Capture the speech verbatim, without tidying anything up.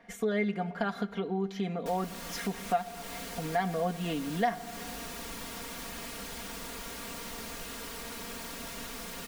ישראל היא גם כך חקלאות שהיא מאוד צפופה, אומנם מאוד יעילה.